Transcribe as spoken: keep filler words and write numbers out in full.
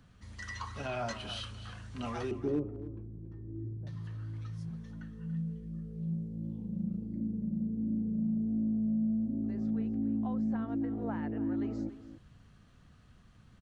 Uh, just not really good. This week, Osama bin Laden released